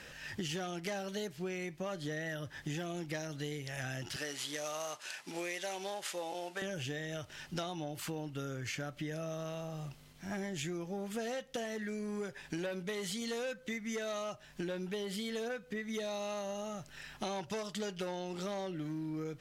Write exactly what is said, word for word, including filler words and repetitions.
J'en gardais, pouvez pas dire, j'en gardais un trésor, moué dans mon fond bergère, dans mon fond de chapia. Un jour ouvert un loup, l'homme baisit le pubia, l'homme baisit le pubia, emporte le don grand loup,